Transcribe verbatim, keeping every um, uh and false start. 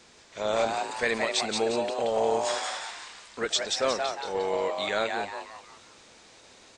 Um, very much in the mould of Richard the Third or Iago.